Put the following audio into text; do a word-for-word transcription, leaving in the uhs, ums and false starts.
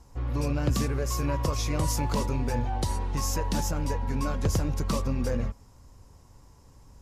Lunen zirvesine taşıyansın kadın beni. Hissetmesen de günlerce sen tıkadın beni.